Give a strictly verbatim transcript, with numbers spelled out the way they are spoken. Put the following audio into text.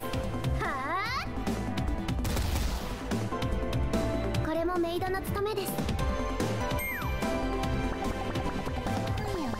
はあ、これもメイドの務めです。今夜は